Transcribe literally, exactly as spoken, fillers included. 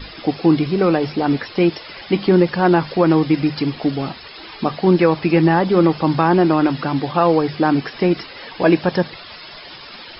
huku kundi hilo la Islamic State likionekana kuwa na udhibiti mkubwa. Makundi ya wapiganaji wanaopambana na wanamgambo hao wa Islamic State walipata